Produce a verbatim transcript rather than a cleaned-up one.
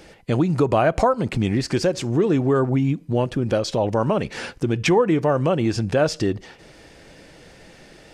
And we can go buy apartment communities because that's really where we want to invest all of our money. The majority of our money is invested